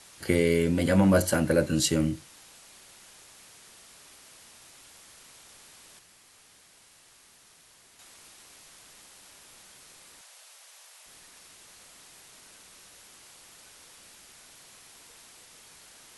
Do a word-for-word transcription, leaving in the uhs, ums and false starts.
que me llaman bastante la atención.